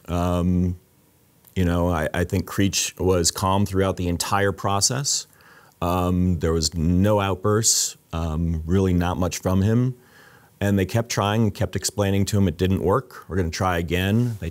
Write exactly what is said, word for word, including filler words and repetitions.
Um, you know, I, I think Creech was calm throughout the entire process. Um, there was no outbursts, um, really not much from him. And they kept trying, kept explaining to him it didn't work. We're going to try again. They